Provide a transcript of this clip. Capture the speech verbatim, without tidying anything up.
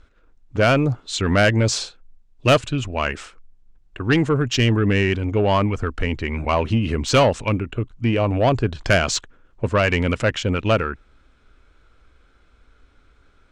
Then Sir Magnus left his wife to ring for her chambermaid and go on with her painting, while he himself undertook the unwanted task of writing an affectionate letter